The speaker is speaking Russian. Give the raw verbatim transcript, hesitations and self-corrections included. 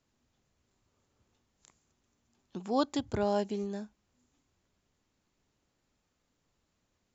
вот и правильно